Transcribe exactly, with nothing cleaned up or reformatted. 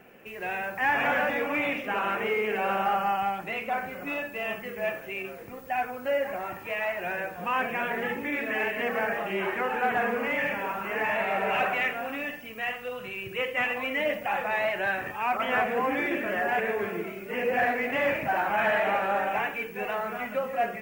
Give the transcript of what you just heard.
Alors oui, Charlie-là, mais quand il fut bien diverti, toute la journée entière, moi quand il fut bien diverti, toute la journée entière, a bien voulu s'y mettre au lit, déterminer sa affaire, a bien voulu s'y mettre au lit, déterminer sa affaire, quand il fut rendu auprès du